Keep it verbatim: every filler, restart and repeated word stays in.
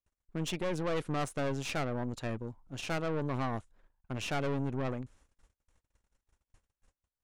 When she goes away from us, there is a shadow on the table, a shadow on the hearth, and a shadow in the dwelling.